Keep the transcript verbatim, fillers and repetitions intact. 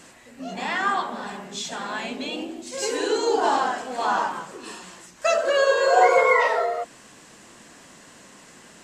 Now I'm chiming two o'clock.